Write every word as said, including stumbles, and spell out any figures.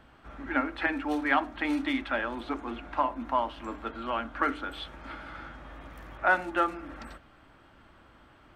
you know, attend to all the umpteen details that was part and parcel of the design process. And um,